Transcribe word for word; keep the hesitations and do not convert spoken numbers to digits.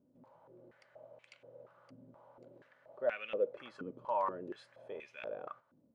grab another piece of the car and just phase that out.